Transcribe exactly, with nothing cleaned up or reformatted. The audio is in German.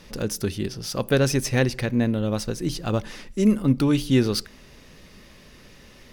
als durch Jesus. Ob wir das jetzt Herrlichkeit nennen oder was weiß ich, aber in und durch Jesus